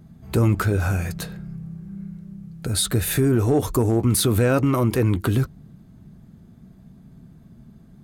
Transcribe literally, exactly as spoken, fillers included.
Dunkelheit. Das Gefühl, hochgehoben zu werden und in Glück